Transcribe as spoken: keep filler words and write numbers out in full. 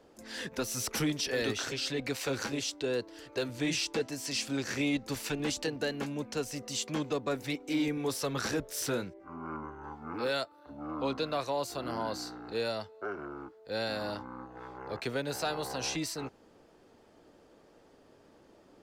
Das ist cringe, ey. Du kriegst Schläge verrichtet. Dein Wichtet ist, ich will reden, du vernichten. Deine Mutter sieht dich nur dabei wie Emos am Ritzen. Ja, hol den da raus von dem Haus. Ja, ja, ja. Okay, wenn es sein muss, dann schießen.